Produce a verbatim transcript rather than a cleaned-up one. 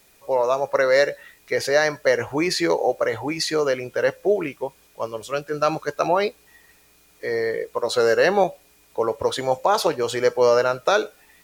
podamos prever que sea en perjuicio o prejuicio del interés público. Cuando nosotros entendamos que estamos ahí, eh, procederemos con los próximos pasos. Yo sí le puedo adelantar